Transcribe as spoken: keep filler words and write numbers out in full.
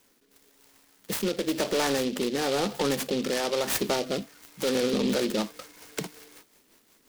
És una petita plana inclinada on es conreava la civada, d'on el nom del lloc.